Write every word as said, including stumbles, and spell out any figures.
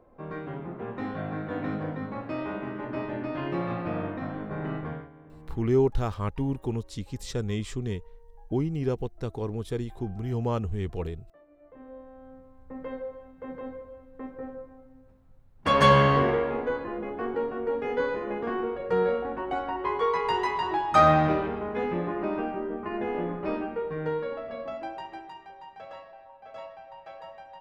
ফুলে ওঠা হাঁটুর কোনো চিকিৎসা নেই শুনে ওই নিরাপত্তা কর্মচারী খুব ম্রিয়মাণ হয়ে পড়েন।